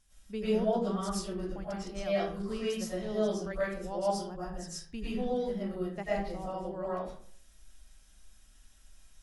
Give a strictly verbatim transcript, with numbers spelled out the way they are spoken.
Behold the monster with the pointed tail, who cleaves the hills and breaketh walls with weapons. Behold him who infecteth all the world.